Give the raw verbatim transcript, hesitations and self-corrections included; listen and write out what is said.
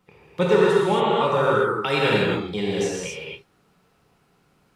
But there was one other item in this cake.